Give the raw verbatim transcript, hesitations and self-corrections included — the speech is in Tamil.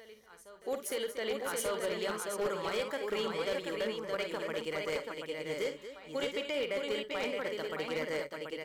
உட்செலுத்தலின் அசௌகரியம் ஒரு மயக்க கிரீம் உதவியுடன் குறைக்கப்படுகிறது. குறிப்பிட்ட இடத்தில் பயன்படுத்தப்படுகிறது.